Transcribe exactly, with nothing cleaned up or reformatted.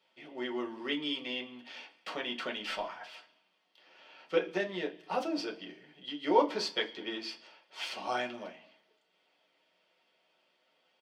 We were ringing in twenty twenty-five. But then yet others of you, your perspective is, finally,